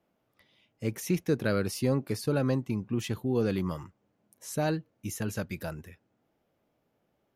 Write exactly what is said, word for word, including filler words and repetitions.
Existe otra versión que solamente incluye jugo de limón, sal y salsa picante.